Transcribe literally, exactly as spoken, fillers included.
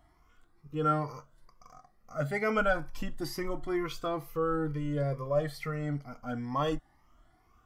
you know, I think I'm gonna keep the single player stuff for the uh, the live stream. I, I might